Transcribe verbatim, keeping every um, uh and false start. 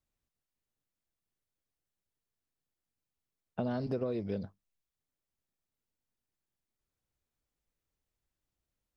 انا عندي راي هنا.